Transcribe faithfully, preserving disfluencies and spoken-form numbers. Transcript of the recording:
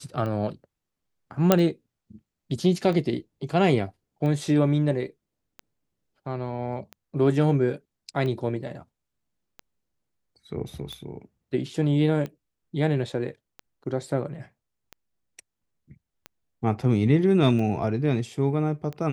あの、あんまり一日かけていかないやん。今週はみんなで、あのー老人ホーム会いに行こうみたいな。そうそうそう。で、一緒に家の屋根の下で暮らしたがね。まあ多分入れるのはもうあれだよね、しょうがないパターン